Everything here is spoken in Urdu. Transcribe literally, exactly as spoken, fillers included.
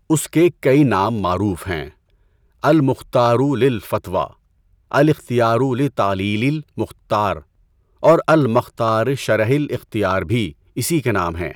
اس کے کئی نام معروف ہیں: المختارُ للفتویٰ، الاختیارُ لتعلیلِ المختار اور المختار شرح الاختیار بھی اسی کے نام ہیں۔